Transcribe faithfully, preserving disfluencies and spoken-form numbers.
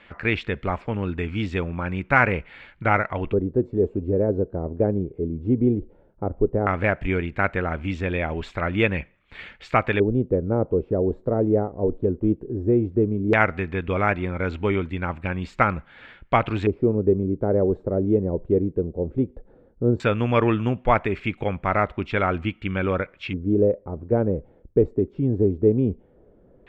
crește plafonul de vize umanitare, dar autoritățile sugerează că afganii eligibili ar putea avea prioritate la vizele australiene. Statele Unite, NATO și Australia au cheltuit zeci de miliarde de dolari în războiul din Afganistan. patruzeci și unu de militari australieni au pierit în conflict, însă numărul nu poate fi comparat cu cel al victimelor civile afgane, peste cincizeci de mii.